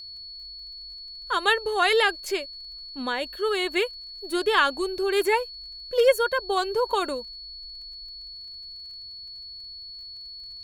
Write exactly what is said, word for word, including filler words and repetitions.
আমার ভয় লাগছে মাইক্রোওয়েভে যদি আগুন ধরে যায়। প্লিজ ওটা বন্ধ করো।